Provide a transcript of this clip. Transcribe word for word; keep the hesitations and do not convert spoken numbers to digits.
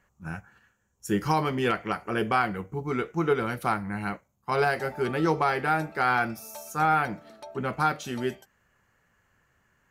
นะสี่ข้อมันมีหลักๆอะไรบ้างเดี๋ยวพูดพูดเร็วๆให้ฟังนะครับข้อแรกก็คือนโยบายด้านการสร้างคุณภาพชีวิต